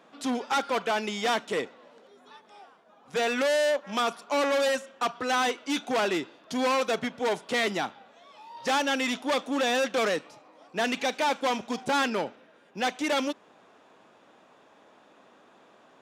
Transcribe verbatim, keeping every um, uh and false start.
tu ako ndani yake. The law must always apply equally to all the people of Kenya. Jana nilikuwa kule Eldoret na nikakaa kwa mkutano na kila mtu